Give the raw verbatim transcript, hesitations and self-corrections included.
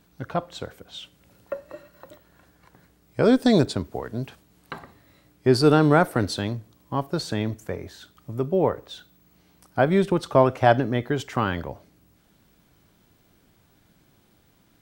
a cupped surface. The other thing that's important is that I'm referencing off the same face of the boards. I've used what's called a cabinet maker's triangle.